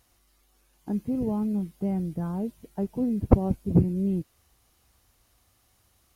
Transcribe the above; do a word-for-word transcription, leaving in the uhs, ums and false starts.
Until one of them died, I couldn't possibly knit.